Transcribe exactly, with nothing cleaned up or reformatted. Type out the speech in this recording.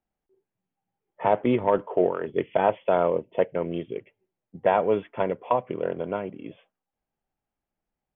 Happy hardcore is a fast style of techno music that was kind of popular in the nineties.